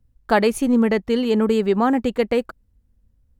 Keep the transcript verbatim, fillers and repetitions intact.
கடைசி நிமிடத்தில் என்னுடைய விமான டிக்கெட்டை